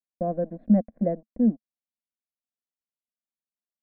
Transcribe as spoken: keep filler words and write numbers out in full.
Father De Smet fled too.